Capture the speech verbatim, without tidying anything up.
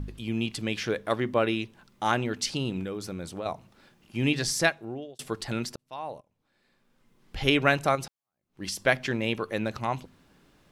you need to make sure that everybody on your team knows them as well. You need to set rules for tenants to follow. Pay rent on time. Respect your neighbor and the complex.